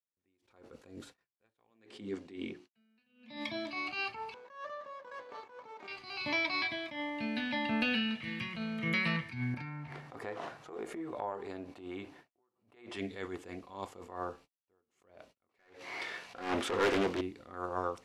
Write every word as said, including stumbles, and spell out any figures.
these type of things. That's all in the key of D. Okay, so if you are in D, we're gauging everything off of our third fret. Okay, um, so everything will be our, our